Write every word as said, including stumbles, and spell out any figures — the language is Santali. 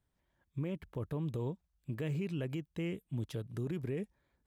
ᱢᱮᱴ ᱯᱚᱴᱚᱢ ᱫᱚ ᱜᱟᱹᱦᱤᱨ ᱞᱟᱹᱜᱤᱫ ᱛᱮ ᱢᱩᱪᱟᱹᱫ ᱫᱩᱨᱤᱵᱽ ᱨᱮ